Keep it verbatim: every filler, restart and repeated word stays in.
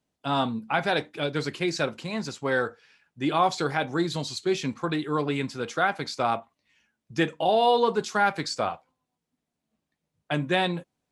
Um, I've had a, uh, there's a case out of Kansas where the officer had reasonable suspicion pretty early into the traffic stop, did all of the traffic stop, and then